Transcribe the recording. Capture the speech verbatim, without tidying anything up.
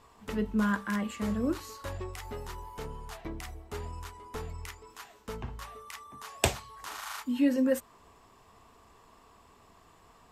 with my eyeshadows. Using this